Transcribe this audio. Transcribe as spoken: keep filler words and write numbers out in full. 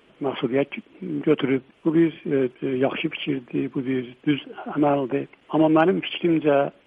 məsuliyyət götürüb. Bu bir e, yaxşı fikirdir, bu bir düz əməldir. Amma mənim fikrimcə